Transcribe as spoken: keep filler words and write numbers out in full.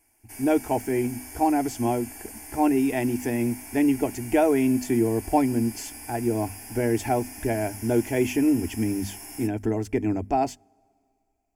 no coffee, can't have a smoke, can't eat anything. Then you've got to go into your appointments at your various healthcare location, which means, you know, for a lot of us getting on a bus.